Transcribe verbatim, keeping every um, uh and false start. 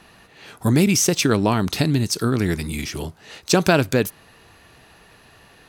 Or maybe set your alarm ten minutes earlier than usual, jump out of bed